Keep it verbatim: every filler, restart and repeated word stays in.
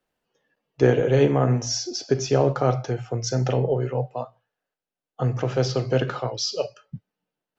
Der Riemanns-Spezialkarte von Zentraleuropa" an Professor Berghaus ab.